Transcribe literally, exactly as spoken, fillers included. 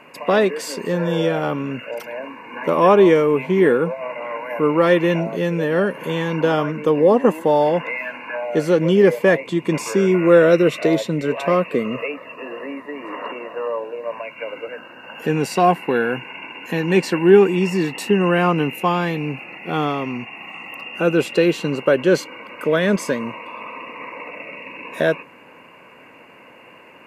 spikes in the um, the audio here. We're right in in there, and um, the waterfall is a neat effect. You can see where other stations are talking in the software, and it makes it real easy to tune around and find um, other stations by just glancing at